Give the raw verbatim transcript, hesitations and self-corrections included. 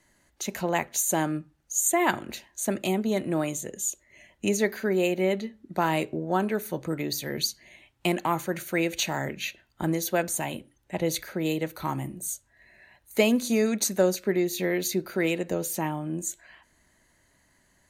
to collect some sound, some ambient noises. These are created by wonderful producers and offered free of charge on this website that is Creative Commons. Thank you to those producers who created those sounds.